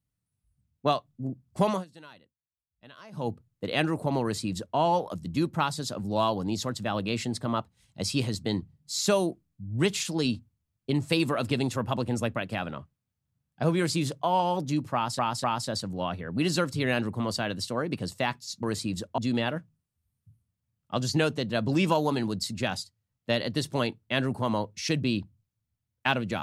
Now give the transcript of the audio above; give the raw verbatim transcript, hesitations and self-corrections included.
Well, Cuomo has denied it. And I hope that Andrew Cuomo receives all of the due process of law when these sorts of allegations come up, as he has been so richly in favor of giving to Republicans like Brett Kavanaugh. I hope he receives all due process, process of law here. We deserve to hear Andrew Cuomo's side of the story because facts receives all do matter. I'll just note that uh, Believe All Women would suggest that at this point, Andrew Cuomo should be out of a job.